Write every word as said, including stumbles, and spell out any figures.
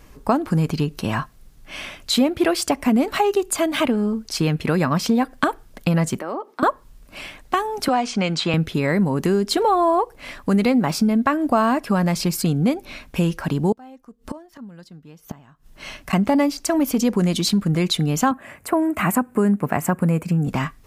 권 보내드릴게요. 지엠피로 시작하는 활기찬 하루, 지엠피로 영어 실력 업, 에너지도 업. 빵 좋아하시는 지엠피어 모두 주목! 오늘은 맛있는 빵과 교환하실 수 있는 베이커리 모바일 쿠폰 선물로 준비했어요. 간단한 시청 메시지 보내주신 분들 중에서 총 다섯 분 뽑아서 보내드립니다.